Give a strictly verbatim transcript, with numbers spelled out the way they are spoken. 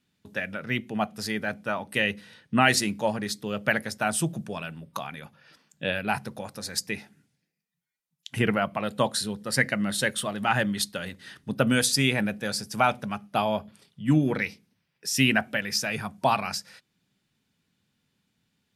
riippumatta siitä, että okei, naisiin kohdistuu jo pelkästään sukupuolen mukaan jo lähtökohtaisesti hirveän paljon toksisuutta sekä myös seksuaalivähemmistöihin, mutta myös siihen, että jos et välttämättä ole juuri siinä pelissä ihan paras,